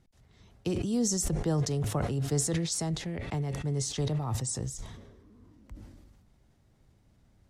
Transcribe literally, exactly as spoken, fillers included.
It uses the building for a visitor center and administrative offices.